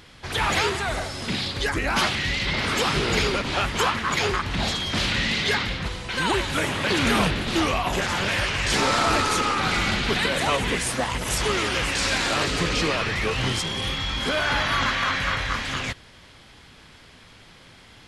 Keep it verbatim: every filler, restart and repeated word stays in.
Weakling, let's go! What the hell was that? I'll put you out of your misery.